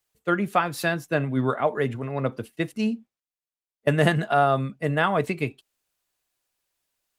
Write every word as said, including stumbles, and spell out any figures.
thirty-five cents. Then we were outraged when it went up to fifty. And then, um, and now I think it